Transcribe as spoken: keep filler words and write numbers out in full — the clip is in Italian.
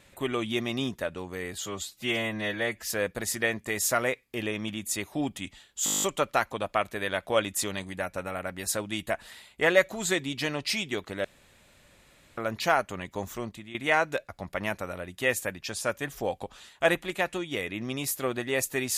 quello yemenita, dove sostiene l'ex presidente Saleh e le milizie Houthi, sotto attacco da parte della coalizione guidata dall'Arabia Saudita, e alle accuse di genocidio che le ha lanciato nei confronti di Riyadh, accompagnata dalla richiesta di cessate il fuoco, ha replicato ieri il ministro degli esteri